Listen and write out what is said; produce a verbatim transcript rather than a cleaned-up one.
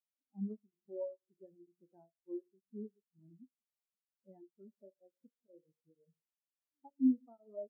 I'm looking forward to getting into God's Word with you this morning. And first I'd like to pray with you. Heavenly Father, I